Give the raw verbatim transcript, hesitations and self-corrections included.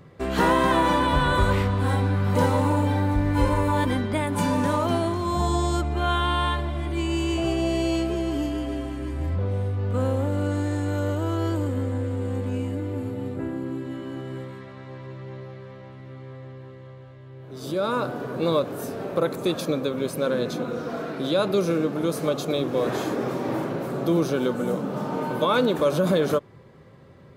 Я ну, от, практично дивлюсь на речі. Я дуже люблю смачний борщ. Дуже люблю. Вані бажаю жовтого.